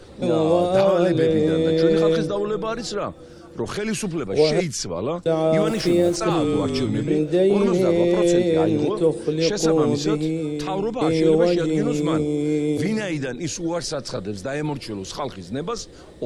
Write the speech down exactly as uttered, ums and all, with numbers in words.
დავალებებიდან და ჩვენი ხალხის დავალება არის რა? რომ ხელისუფლება შეიცვალა, ივანიშვილმა წააგო არჩევნები, ორმოცდაოთხ პროცენტი აიღო, შესაბამისად, მთავრობა არჩევნებაში შეადგინოს მან. ვინაიდან ის უარს აცხადებს და ემორჩილოს ხალხის ნებას,